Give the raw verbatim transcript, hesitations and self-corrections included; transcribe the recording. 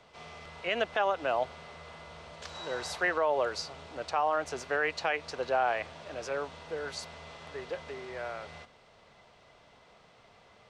In the pellet mill, there's three rollers. And the tolerance is very tight to the die. And as there, there's the, the uh,